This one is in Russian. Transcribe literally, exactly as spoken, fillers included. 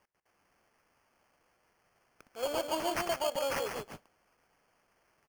Мы не будем с тобой дружить.